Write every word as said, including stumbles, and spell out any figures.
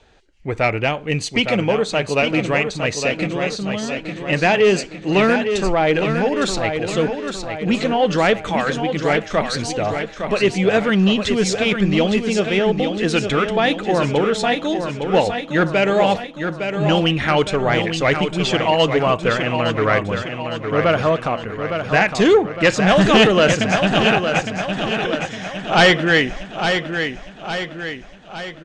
Without a doubt. And speaking of motorcycle, that leads right into my second lesson, and that is learn to ride a motorcycle. So we can all drive cars, we can drive trucks and stuff, but if you ever need to escape and the only thing available is a dirt bike or a motorcycle, well, you're better off knowing how to ride it. So I think we should all go out there and learn to ride one. What about a helicopter? That too. Get some helicopter lessons. I agree. I agree. I agree. I agree.